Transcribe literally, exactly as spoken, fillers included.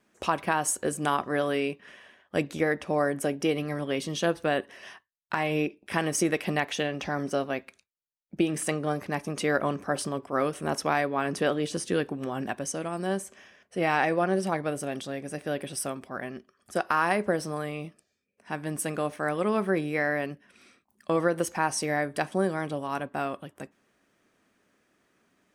podcast is not really like geared towards like dating and relationships, but I kind of see the connection in terms of like being single and connecting to your own personal growth. And that's why I wanted to at least just do like one episode on this. So yeah, I wanted to talk about this eventually because I feel like it's just so important. So I personally have been single for a little over a year, and over this past year, I've definitely learned a lot about like the